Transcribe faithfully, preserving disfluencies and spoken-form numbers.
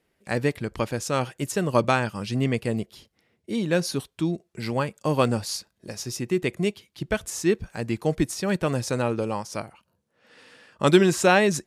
avec le professeur Étienne Robert en génie mécanique. Et il a surtout joint Oronos, la société technique qui participe à des compétitions internationales de lanceurs. En deux mille seize,